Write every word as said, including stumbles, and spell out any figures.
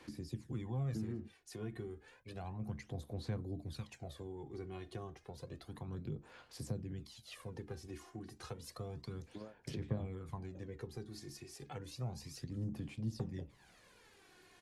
C'est, c'est fou. Et ouais, c'est, mm-hmm. c'est vrai que généralement, quand tu penses concert, gros concert, tu penses aux, aux Américains, tu penses à des trucs en mode, euh, c'est ça, des mecs qui, qui font déplacer des foules, des Travis Scott, euh, ouais, je sais pas, enfin, euh, des, des mecs comme ça, tout, c'est, c'est, c'est hallucinant. C'est, c'est limite, tu dis, c'est des.